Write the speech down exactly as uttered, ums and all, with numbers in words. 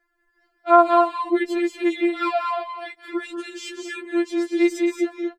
Which is the victory, which is the